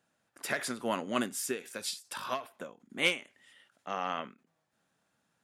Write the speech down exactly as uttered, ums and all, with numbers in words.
Texans going one and six. That's just tough, though, man. Um,